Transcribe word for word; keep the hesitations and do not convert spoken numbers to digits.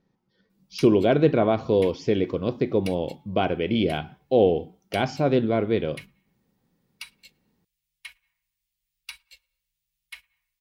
Su lugar de trabajo se le conoce como barbería o casa del barbero.